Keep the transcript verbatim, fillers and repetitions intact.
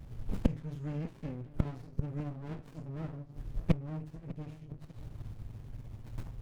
It was reissued as the Reworked World in later editions.